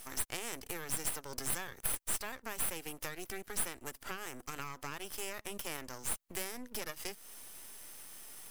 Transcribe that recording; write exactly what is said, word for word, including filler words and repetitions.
offers and irresistible desserts. Start by saving thirty-three percent with Prime on all body care and candles. Then get a fifty